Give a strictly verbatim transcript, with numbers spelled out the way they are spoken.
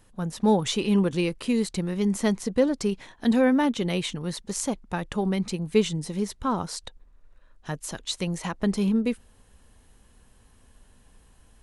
Once more she inwardly accused him of insensibility, and her imagination was beset by tormenting visions of his past. Had such things happened to him before?